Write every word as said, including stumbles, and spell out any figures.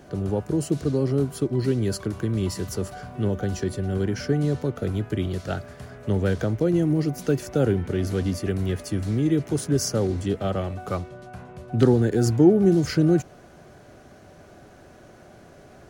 Этому вопросу продолжаются уже несколько месяцев, но окончательного решения пока не принято. Новая компания может стать вторым производителем нефти в мире после Saudi Aramco. Дроны эс бэ у минувшей ночью